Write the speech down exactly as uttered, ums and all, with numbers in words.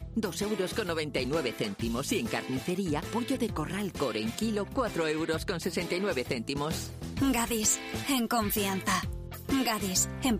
dos euros con noventa y nueve céntimos. Y en carnicería, pollo de corral core en kilo, cuatro euros con sesenta y nueve céntimos. Gadis, en confianza. Gadis, empresa